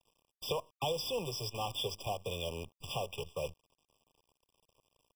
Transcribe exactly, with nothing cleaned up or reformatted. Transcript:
So I assume this is not just happening in Kharkiv, but